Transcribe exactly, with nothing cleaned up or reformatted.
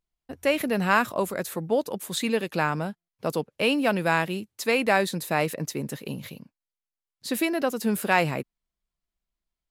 tegen Den Haag over het verbod op fossiele reclame dat op één januari tweeduizend vijfentwintig inging. Ze vinden dat het hun vrijheid